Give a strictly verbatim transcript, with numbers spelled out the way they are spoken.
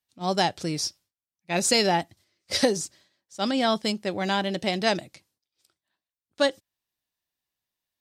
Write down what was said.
All that, please. I got to say that because some of y'all think that we're not in a pandemic. But